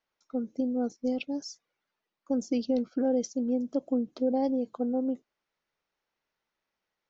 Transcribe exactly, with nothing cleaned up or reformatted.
continuas guerras, consiguió el florecimiento cultural y económico.